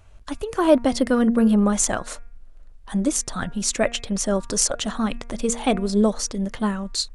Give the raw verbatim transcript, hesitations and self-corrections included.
I think I had better go and bring him myself." And this time he stretched himself to such a height that his head was lost in the clouds.